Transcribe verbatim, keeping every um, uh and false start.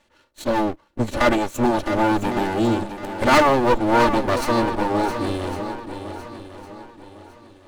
So we try to influence the world that they're in. And I don't want the world that my son will go with me in.